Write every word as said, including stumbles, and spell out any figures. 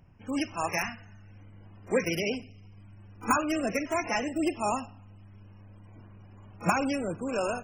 cứu giúp họ cả. Quý vị để ý, bao nhiêu người cảnh sát chạy đến cứu giúp họ, bao nhiêu người cứu lửa